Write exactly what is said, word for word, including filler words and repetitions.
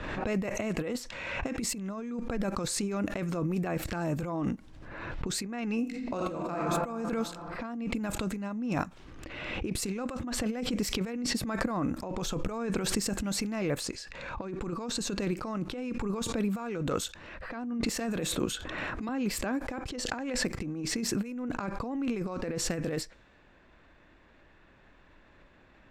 πέντε έδρες επί συνόλου πεντακόσιες εβδομήντα επτά εδρών, που σημαίνει ότι ο Γάλλος πρόεδρος χάνει την αυτοδυναμία. Υψηλόβαθμα στελέχη της κυβέρνησης Μακρόν, όπως ο πρόεδρος της Εθνοσυνέλευσης, ο υπουργός Εσωτερικών και η υπουργός Περιβάλλοντος, χάνουν τις έδρες τους. Μάλιστα, κάποιες άλλες εκτιμήσεις δίνουν ακόμη λιγότερες έδρες